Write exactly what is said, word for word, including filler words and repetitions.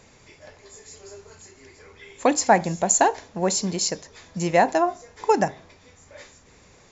фольксваген пассат восемьдесят девятого года